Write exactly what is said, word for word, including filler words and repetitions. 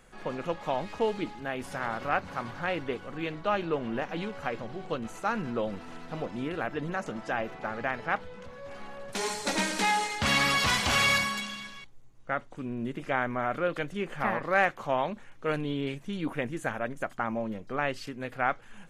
ผลกระทบของโควิดในสหรัฐทำให้เด็กเรียนด้อยลงและอายุขัยของผู้คนสั้นลงทั้งหมดนี้หลายประเด็นที่น่าสนใจติดตามไปได้นะครับครับคุณนิติการมาเริ่มกันที่ข่าวแรกของกรณีที่ยูเครนที่สหรัฐจับตามองอย่างใกล้ชิดนะครับ